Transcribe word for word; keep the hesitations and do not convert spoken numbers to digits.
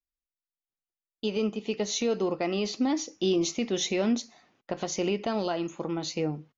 Identificació d'organismes i institucions que faciliten la informació.